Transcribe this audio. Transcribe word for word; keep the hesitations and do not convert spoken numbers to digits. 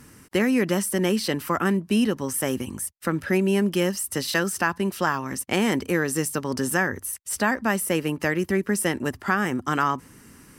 They're your destination for unbeatable savings, from premium gifts to show-stopping flowers and irresistible desserts. Start by saving thirty-three percent with Prime on all